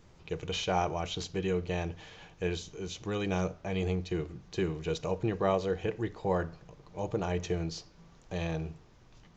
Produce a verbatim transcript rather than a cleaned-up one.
give it a shot, watch this video again. There's, it's really not anything to do. Just open your browser, hit record, open iTunes, and